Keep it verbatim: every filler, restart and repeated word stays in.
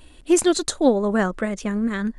He's not at all a well-bred young man.